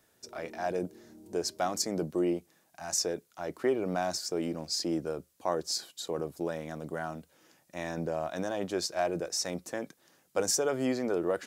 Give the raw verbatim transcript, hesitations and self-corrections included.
I added this bouncing debris asset. I created a mask so you don't see the parts sort of laying on the ground. And, uh, and then I just added that same tint. But instead of using the directional